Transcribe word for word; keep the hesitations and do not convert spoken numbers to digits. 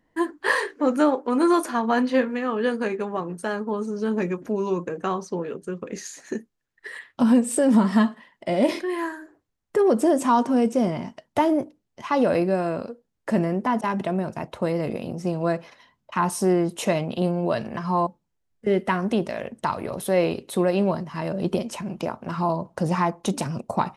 我这我那时候查完全没有任何一个网站或是任何一个部落格告诉我有这回事。哦，是吗？诶，对啊，但我真的超推荐诶，但它有一个可能大家比较没有在推的原因，是因为它是全英文，然后是当地的导游，所以除了英文还有一点腔调，然后可是他就讲很快，